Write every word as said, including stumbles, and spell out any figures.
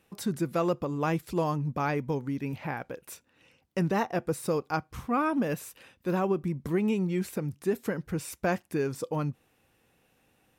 to develop a lifelong Bible reading habit. In that episode, I promised that I would be bringing you some different perspectives on